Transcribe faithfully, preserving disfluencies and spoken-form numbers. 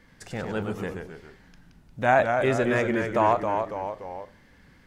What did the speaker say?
can't live with it. That is a negative thought.